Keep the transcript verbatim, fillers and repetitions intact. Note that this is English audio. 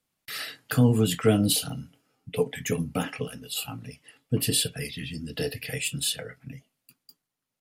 Culver's grandson, Doctor John Battle and his family participated in the dedication ceremony.